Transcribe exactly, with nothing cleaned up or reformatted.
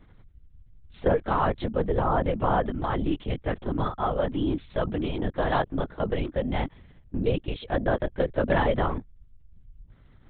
सरकार च बदलाव दे बाद माली खेतर थमां आवा दियें सभनें नकारात्मक खबरें कन्नै में किश हद्दा तक्कर घबराए दा आं।